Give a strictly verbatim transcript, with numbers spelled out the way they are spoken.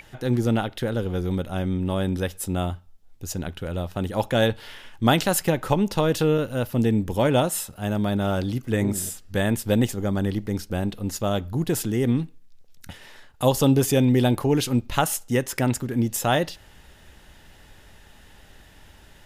Irgendwie so eine aktuellere Version mit einem neuen sechzehner, bisschen aktueller, fand ich auch geil. Mein Klassiker kommt heute äh, von den Broilers, einer meiner Lieblingsbands, wenn nicht sogar meine Lieblingsband, und zwar Gutes Leben. Auch so ein bisschen melancholisch und passt jetzt ganz gut in die Zeit.